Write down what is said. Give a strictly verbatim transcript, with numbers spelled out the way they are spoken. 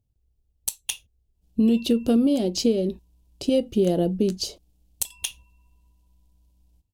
Nucu pa mia acel tye pyera abic.